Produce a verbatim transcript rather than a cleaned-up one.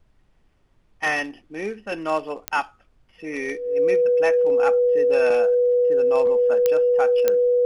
and move the nozzle up to, move the platform up to the, to the nozzle so it just touches